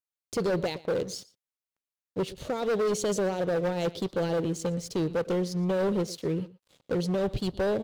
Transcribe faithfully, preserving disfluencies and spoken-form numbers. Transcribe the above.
to go backwards, which probably says a lot about why I keep a lot of these things too, but there's no history, there's no people,